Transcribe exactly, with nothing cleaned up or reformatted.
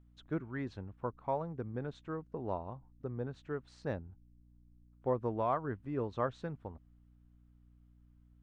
good reason for calling the minister of the law the minister of sin, for the law reveals our sinfulness.